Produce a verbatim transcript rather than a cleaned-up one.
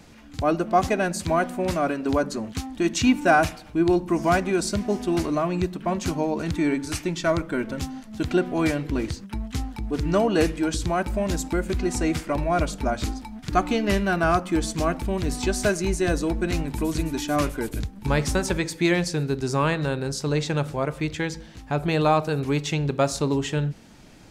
while the Pocket and smartphone are in the wet zone. To achieve that, we will provide you a simple tool allowing you to punch a hole into your existing shower curtain to clip Oyo in place. With no lid, your smartphone is perfectly safe from water splashes. Tucking in and out your smartphone is just as easy as opening and closing the shower curtain. My extensive experience in the design and installation of water features helped me a lot in reaching the best solution.